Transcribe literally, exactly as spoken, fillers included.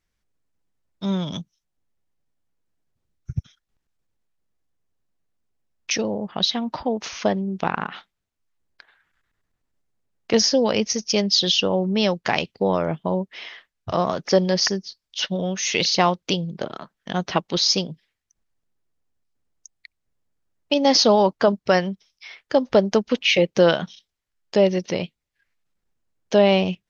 嗯，就好像扣分吧。可是我一直坚持说没有改过，然后呃，真的是从学校定的，然后他不信，因为那时候我根本根本都不觉得，对对对对，